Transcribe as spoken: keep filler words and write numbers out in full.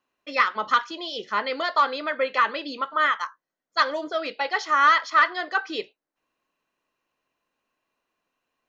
อยากมาพักที่นี่อีกคะในเมื่อตอนนี้มันบริการไม่ดีมากๆอ่ะสั่งรูมเซอร์วิสไปก็ช้าชาร์จเงินก็ผิด